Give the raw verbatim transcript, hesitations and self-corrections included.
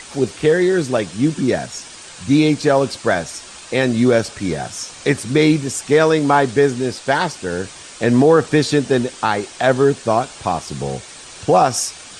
with carriers like U P S, D H L Express, and U S P S. It's made scaling my business faster and more efficient than I ever thought possible. Plus,